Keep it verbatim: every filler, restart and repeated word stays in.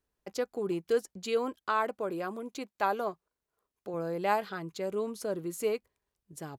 चे कुडींतच जेवन आड पडया म्हूण चिंत्तालों, पळयल्यार हांचे रूम सर्विसेक